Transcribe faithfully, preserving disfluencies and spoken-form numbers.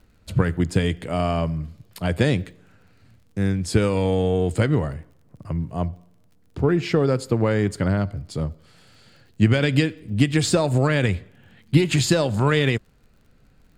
break we take, um, I think, until February. I'm I'm pretty sure that's the way it's going to happen. So you better get get yourself ready. Get yourself ready.